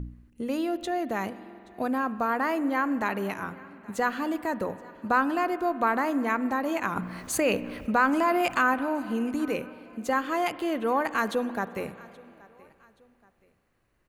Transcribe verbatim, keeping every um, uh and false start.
ᱞᱟᱹᱭ ᱚᱪᱚᱭᱮᱫᱟᱭ ᱚᱱᱟ ᱵᱟᱲᱟᱭ ᱧᱟᱢ ᱫᱟᱲᱮᱭᱟᱜᱼᱟ ᱡᱟᱦᱟᱸ ᱞᱮᱠᱟ ᱫᱚ ᱵᱟᱝᱞᱟ ᱨᱮᱵᱚ ᱵᱟᱲᱟᱭ ᱧᱟᱢ ᱫᱟᱲᱮᱭᱟᱜᱼᱟ ᱥᱮ ᱵᱟᱝᱞᱟ ᱨᱮ ᱟᱨᱦᱚᱸ ᱦᱤᱱᱫᱤ ᱨᱮ ᱡᱟᱦᱟᱸᱭᱟᱜ ᱜᱮ ᱨᱚᱲ ᱟᱸᱡᱚᱢ ᱠᱟᱛᱮ